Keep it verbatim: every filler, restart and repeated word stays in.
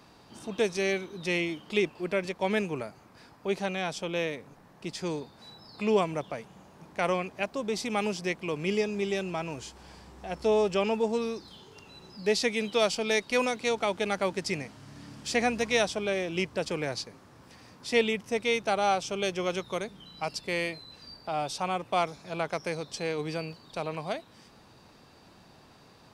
ফুটেজের যেই ক্লিপ ওটার যে কমেন্টগুলো ওইখানে আসলে কিছু ক্লু আমরা পাই, কারণ এত বেশি মানুষ দেখলো, মিলিয়ন মিলিয়ন মানুষ, এত জনবহুল দেশে কিন্তু আসলে কেউ না কেউ কাউকে না কাউকে চিনে, সেখান থেকেই আসলে লিডটা চলে আসে। সেই লিড থেকেই তারা আসলে যোগাযোগ করে। আজকে সানারপাড় এলাকাতে হচ্ছে অভিযান চালানো হয়।